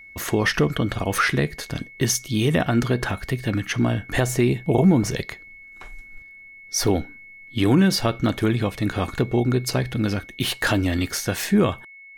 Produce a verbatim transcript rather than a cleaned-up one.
vorstürmt und draufschlägt, dann ist jede andere Taktik damit schon mal per se rum ums Eck. So, Younes hat natürlich auf den Charakterbogen gezeigt und gesagt, ich kann ja nichts dafür.